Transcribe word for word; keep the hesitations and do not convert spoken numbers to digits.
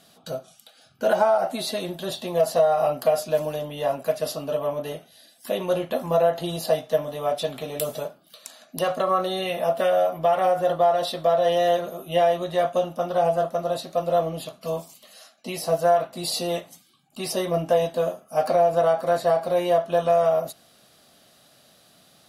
तर हा अतिशय इंटरेस्टिंग असा अंक असल्यामुळे मी या अंकाच्या संदर्भामध्ये काही मराठी साहित्यामध्ये वाचन केलेलं होतं. ज्याप्रमाणे आता बारा हजार बाराशे बारा याऐवजी आपण पंधरा हजार पंधराशे पंधरा म्हणू शकतो. तीस हजार तीसशे तीसही म्हणता येतं. अकरा हजार अकराशे अकराही आपल्याला